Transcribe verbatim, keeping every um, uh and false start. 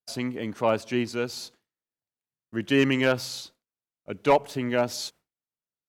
in Christ Jesus, redeeming us, adopting us,